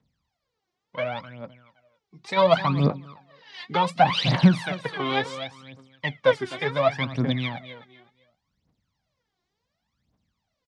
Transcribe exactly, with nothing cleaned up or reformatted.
Bueno, sigo bajando. Ghost Tales. Esto es demasiado entretenido.